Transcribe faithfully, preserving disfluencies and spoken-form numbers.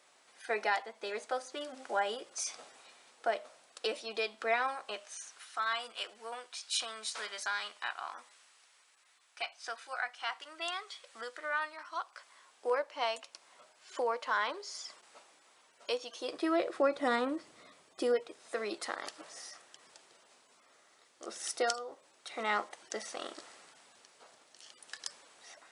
forgot that they were supposed to be white, but if you did brown, it's fine. It won't change the design at all. Okay, so for our capping band, loop it around your hook or peg four times. If you can't do it four times, do it three times. It will still turn out the same.